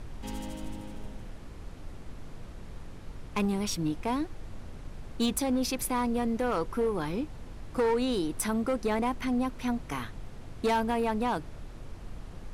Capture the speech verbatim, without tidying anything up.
안녕하십니까? 이천이십사 학년도 구월 고이 전국연합학력평가 영어 영역